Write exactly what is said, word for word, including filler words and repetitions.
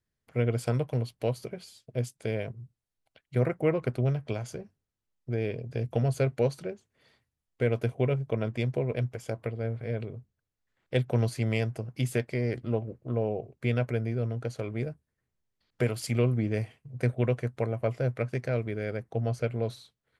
Regresando con los postres, este, yo recuerdo que tuve una clase de, de cómo hacer postres, pero te juro que con el tiempo empecé a perder el, el conocimiento y sé que lo, lo bien aprendido nunca se olvida, pero sí lo olvidé. Te juro que por la falta de práctica olvidé de cómo hacerlos